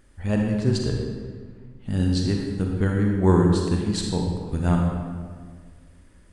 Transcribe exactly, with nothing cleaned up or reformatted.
hadn't existed, as if the very words that he spoke without